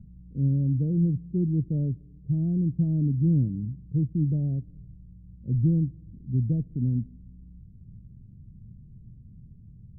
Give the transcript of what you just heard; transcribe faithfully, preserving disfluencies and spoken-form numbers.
And they have stood with us time and time again, pushing back against the detriments